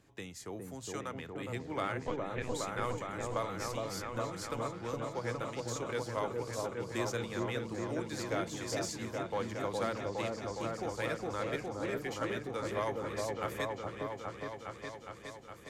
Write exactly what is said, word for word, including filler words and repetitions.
tem seu funcionamento irregular, o sinal de que os balancins não estão atuando corretamente sobre as válvulas. O desalinhamento ou desgaste excessivo pode causar um tempo incorreto na abertura e fechamento das válvulas, afetando